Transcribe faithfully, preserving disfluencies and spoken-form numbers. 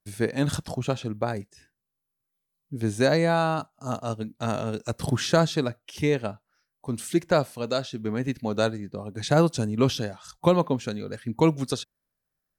ואין לך תחושה של בית. וזה היה התחושה של הקרע, קונפליקט ההפרדה שבאמת התמודדתי איתו, הרגשה הזאת שאני לא שייך, כל מקום שאני הולך, עם כל קבוצה ש...